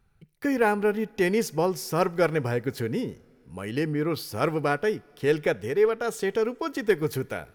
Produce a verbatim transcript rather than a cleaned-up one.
निकै राम्ररी tennis ball serve गर्ने भएको छु नि। मैले मेरो सर्भबाटै खेलका धेरैवटा सेटहरू पो जितेको छु त।